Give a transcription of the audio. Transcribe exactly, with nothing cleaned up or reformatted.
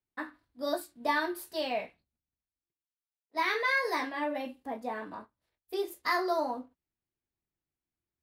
goes downstairs. Llama Llama Red Pajama feels alone.